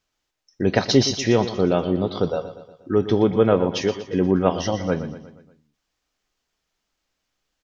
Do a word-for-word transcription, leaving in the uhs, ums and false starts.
Le quartier est situé entre la rue Notre-Dame, l'autoroute Bonaventure et le boulevard Georges-Valmy.